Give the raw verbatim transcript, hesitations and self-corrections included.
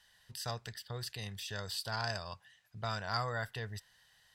Celtics postgame show style about an hour after every